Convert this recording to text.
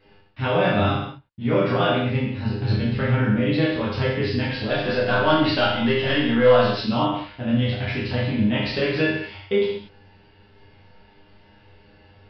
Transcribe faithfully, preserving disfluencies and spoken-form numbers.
However, you're driving, you think, has it, has it been three hundred meters yet? Do I take this next left? Is it that one? You start indicating, you realize it's not, and then you're actually taking the next exit. It